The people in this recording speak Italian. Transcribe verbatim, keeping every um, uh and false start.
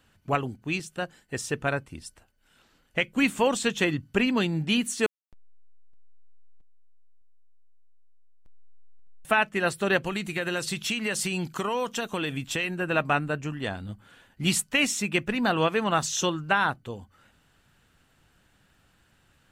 qualunquista e separatista. E qui forse c'è il primo indizio. Infatti la storia politica della Sicilia si incrocia con le vicende della banda Giuliano. Gli stessi che prima lo avevano assoldato